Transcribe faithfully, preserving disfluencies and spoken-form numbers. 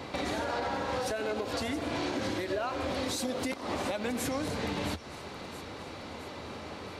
C'est un amorti. Et là, sauter, la même chose.